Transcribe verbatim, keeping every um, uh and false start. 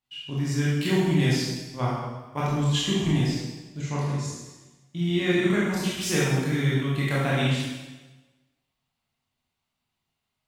vou dizer, que eu conheço, vá, quatro músicas que eu conheço do shortlist. E eh, eu quero que vocês percebam que eu estou aqui a cantar isto